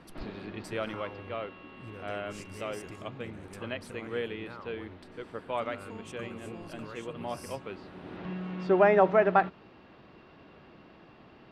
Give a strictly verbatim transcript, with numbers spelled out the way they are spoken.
It's the only way to go. Um, so I think the next thing really is to look for a five axle machine and, and see what the market offers. So Wayne, I've read about